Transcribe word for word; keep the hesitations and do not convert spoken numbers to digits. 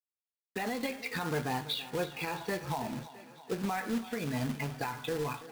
Benedict Cumberbatch was cast as Holmes, with Martin Freeman as Doctor Watson.